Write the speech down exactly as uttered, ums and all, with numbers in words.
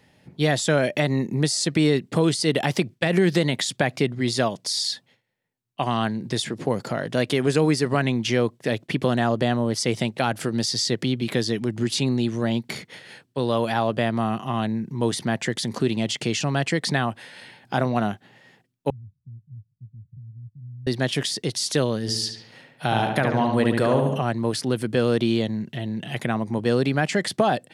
Yeah. So, and Mississippi posted, I think, better than expected results on this report card. Like, it was always a running joke. Like, people in Alabama would say, thank God for Mississippi, because it would routinely rank below Alabama on most metrics, including educational metrics. Now, I don't want to these metrics. It still is uh, got a long way to go on most livability and, and economic mobility metrics, but